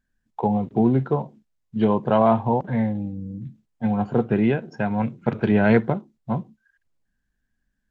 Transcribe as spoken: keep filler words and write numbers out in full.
Con el público, yo trabajo en, en una ferretería, se llama Ferretería EPA, ¿no?